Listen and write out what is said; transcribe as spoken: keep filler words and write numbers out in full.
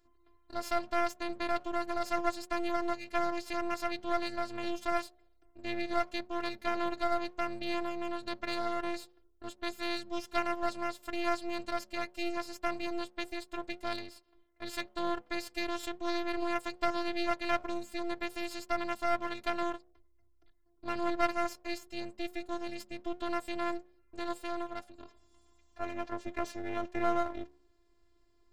Las altas temperaturas de las aguas están llevando a que cada vez sean más habituales las medusas, debido a que por el calor cada vez también hay menos depredadores. Los peces buscan aguas más frías, mientras que aquí ya se están viendo especies tropicales. El sector pesquero se puede ver muy afectado debido a que la producción de peces está amenazada por el calor. Manuel Vargas es científico del Instituto Nacional del Oceanográfico. La liga trófica se ve alterada.